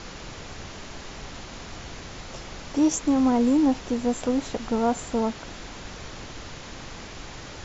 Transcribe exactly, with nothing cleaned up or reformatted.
песня малиновки заслыша голосок